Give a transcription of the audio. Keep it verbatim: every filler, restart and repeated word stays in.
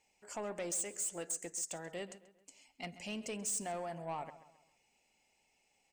Color basics, let's get started. And painting snow and water.